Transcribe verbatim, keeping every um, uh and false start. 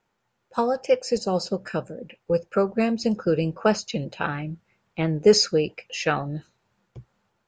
Politics is also covered, with programmes including "Question Time" and "This Week" shown.